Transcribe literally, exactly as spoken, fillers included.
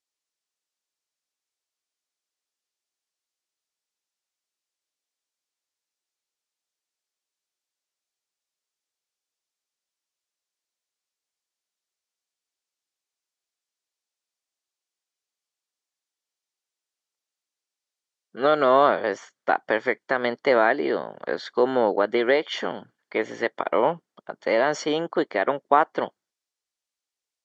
No, no, está perfectamente válido. Es como One Direction, que se separó. Antes eran cinco y quedaron cuatro.